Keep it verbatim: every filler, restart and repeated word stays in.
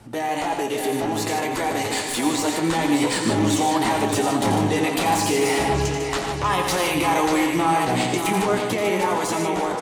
Bad habit, if it moves, gotta grab it. Fuse like a magnet, moves won't have it till I'm doomed in a casket. I ain't playing, got a weird mind. If you work eight hours, I'ma work